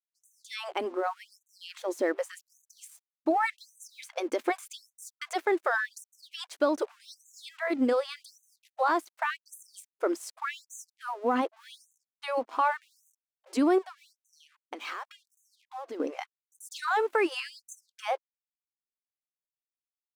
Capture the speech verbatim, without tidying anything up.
and growing financial services business. Four investors in different states and different firms each built one hundred million dollars plus practices from scratch to the right way through hard work, doing the right thing, and happy people doing it. It's time for you